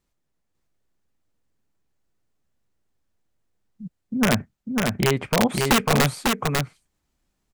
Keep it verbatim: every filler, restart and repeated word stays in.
É, é. E aí, tipo, é um E aí, tipo, ciclo, é um né? ciclo, né?